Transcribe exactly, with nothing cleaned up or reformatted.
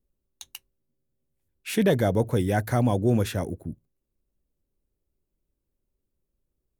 Shida ga bakwai ya kama goma sha uku.